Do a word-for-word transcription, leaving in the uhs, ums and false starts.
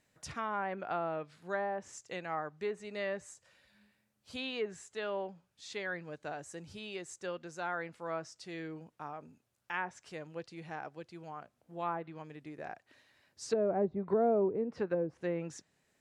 time of rest in our busyness, he is still sharing with us, and he is still desiring for us to um, ask him, what do you have? What do you want? Why do you want me to do that? So as you grow into those things,